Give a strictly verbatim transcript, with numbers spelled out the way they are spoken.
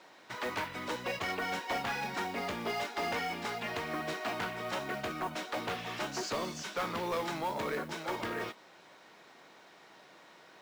Солнце тонуло в море, в море.